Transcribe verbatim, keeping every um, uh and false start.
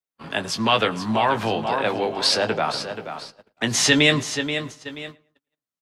And his mother marveled at what was said about him. And Simeon, Simeon, Simeon